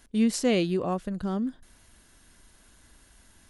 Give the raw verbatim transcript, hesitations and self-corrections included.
You say you often come?